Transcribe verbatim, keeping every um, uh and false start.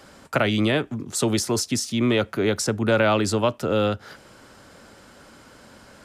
v krajině v souvislosti s tím, jak, jak se bude realizovat